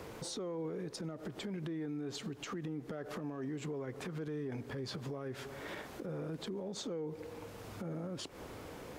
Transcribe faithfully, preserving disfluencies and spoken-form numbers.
So it's an opportunity in this retreating back from our usual activity and pace of life uh, to also uh,